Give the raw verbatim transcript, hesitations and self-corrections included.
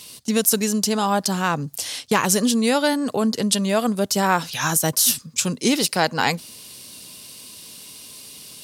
die wir zu diesem Thema heute haben. Ja, also Ingenieurin und Ingenieurin wird ja, ja seit schon Ewigkeiten eigentlich